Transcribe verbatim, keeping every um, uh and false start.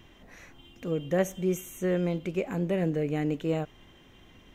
तो दस बीस मिनट के अंदर अंदर यानी कि